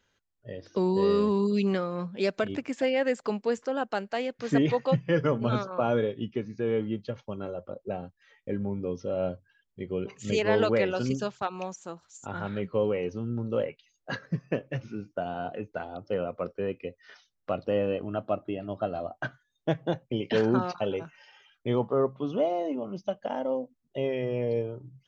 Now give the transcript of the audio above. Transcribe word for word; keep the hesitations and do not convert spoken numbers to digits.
Este, Uy, no. Y aparte y que se haya descompuesto la pantalla, pues a sí, poco. es lo más No, padre, y que sí se ve bien chafona la, pa- la, el mundo, o sea, me dijo, me sí era dijo, lo que güey, es los hizo un, famosos. ajá, me Ajá. dijo, güey, es un mundo X. Eso está, está feo, aparte de que parte de una parte ya no jalaba. Y le dije, uy, chale. Digo, pero pues ve, digo, no está caro. Eh,